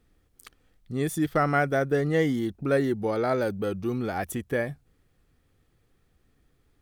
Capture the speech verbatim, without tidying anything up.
Nyi si ƒe amadede nye ɣi kple yibɔ la le gbe ɖum le ati te.